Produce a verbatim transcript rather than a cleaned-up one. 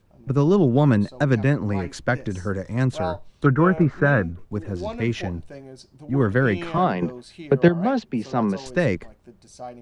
But the little woman evidently expected her to answer, so Dorothy said, with hesitation, "You are very kind, but there must be some mistake.